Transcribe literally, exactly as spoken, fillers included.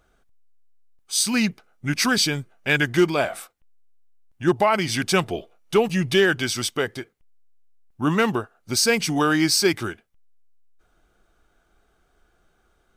sleep, nutrition, and a good laugh. Your body's your temple. Don't you dare disrespect it. Remember, the sanctuary is sacred.